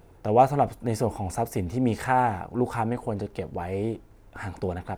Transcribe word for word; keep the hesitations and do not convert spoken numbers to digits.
แต่ว่าสำหรับในส่วนของทรัพย์สินที่มีค่าลูกค้าไม่ควรจะเก็บไว้ห่างตัวนะครับ